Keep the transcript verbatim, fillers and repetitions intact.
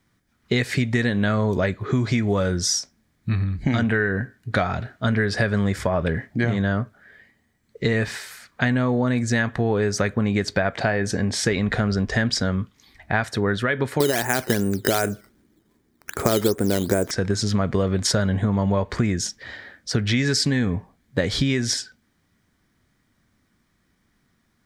if he didn't know like who he was mm-hmm. under God, under his heavenly Father, yeah. you know, if I know one example is like when he gets baptized and Satan comes and tempts him afterwards, right before that happened, God, clouds opened up. God said, "This is my beloved son in whom I'm well pleased." So Jesus knew that he is